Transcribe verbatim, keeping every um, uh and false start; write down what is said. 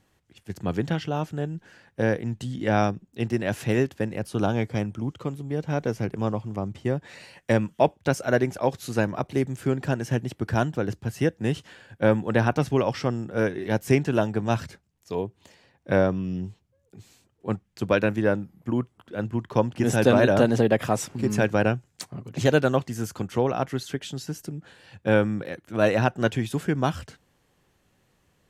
ich will es mal Winterschlaf nennen, äh, in die er, in den er fällt, wenn er zu lange kein Blut konsumiert hat. Er ist halt immer noch ein Vampir. Ähm, ob das allerdings auch zu seinem Ableben führen kann, ist halt nicht bekannt, weil es passiert nicht. Ähm, und er hat das wohl auch schon äh, jahrzehntelang gemacht. So. Ähm, und sobald dann wieder ein Blut, an Blut kommt, geht es halt dann, weiter. Dann ist er wieder krass. Geht's mhm. halt weiter. Ah, ich hatte dann noch dieses Control Art Restriction System, ähm, weil er hat natürlich so viel Macht,